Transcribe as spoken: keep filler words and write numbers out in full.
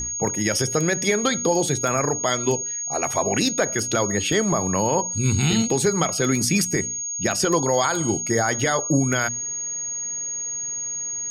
porque ya se están metiendo y todos están arropando a la favorita, que es Claudia Sheinbaum, ¿no? Uh-huh. Entonces Marcelo insiste, ya se logró algo, que haya una